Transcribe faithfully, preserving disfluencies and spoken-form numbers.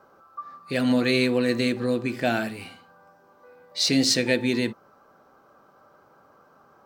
e amorevole dei propri cari, senza capire